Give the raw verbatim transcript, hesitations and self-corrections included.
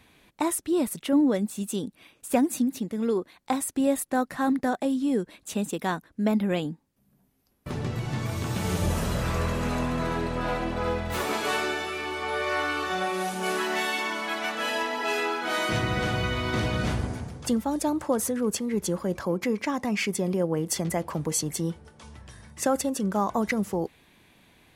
S B S 中文集锦，详情请登录 s b s dot com dot a u 前斜杠 mentoring。警方将珀斯入侵日集会投掷炸弹事件列为潜在恐怖袭击。消遣警告澳政府，